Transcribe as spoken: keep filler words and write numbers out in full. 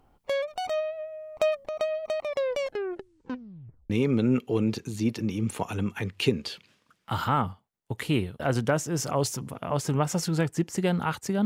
nehmen und sieht in ihm vor allem ein Kind. Aha, okay. Also das ist aus, aus den, was hast du gesagt, siebzigern, achtzigern?